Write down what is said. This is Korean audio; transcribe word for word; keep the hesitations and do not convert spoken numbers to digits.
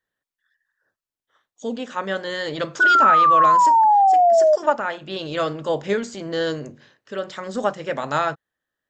거기 가면은 이런 프리다이버랑 스, 스, 스쿠버 다이빙 이런 거 배울 수 있는 그런 장소가 되게 많아.